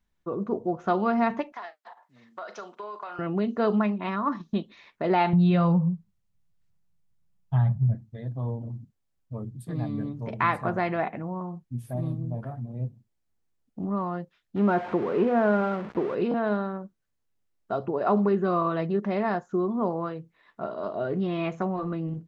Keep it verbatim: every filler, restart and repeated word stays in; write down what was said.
Hưởng thụ cuộc sống thôi ha, thích thật. Ừ. Vợ chồng tôi còn miếng cơm manh áo phải làm nhiều. Ai cũng phải thế thôi, rồi cũng Ừ, sẽ làm được thì thôi, không ai cũng có sao. giai đoạn đúng không? Không Ừ, sao, giai đoạn này. đúng rồi. Nhưng mà tuổi ờ, tuổi ờ, ở tuổi ông bây giờ là như thế là sướng rồi, ở, ở nhà xong rồi mình